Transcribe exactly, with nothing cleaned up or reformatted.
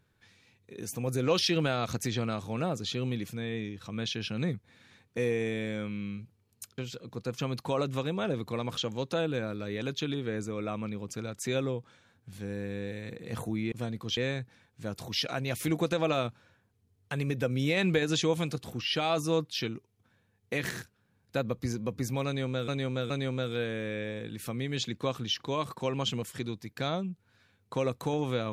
זאת אומרת, זה לא שיר מהחצי שנה האחרונה, זה שיר מלפני חמש, שש שנים. כותב שם את כל הדברים האלה, וכל המחשבות האלה על הילד שלי, ואיזה עולם אני רוצה להציע לו, ואיך הוא יהיה, ואני קושה, והתחושה, אני אפילו כותב על ה... אני מדמיין באיזשהו אופן את התחושה הזאת של איך, את יודעת, בפז... בפזמון אני אומר, אני אומר, אני אומר, לפעמים יש לי כוח לשכוח כל מה שמפחיד אותי כאן, כל הקור וה...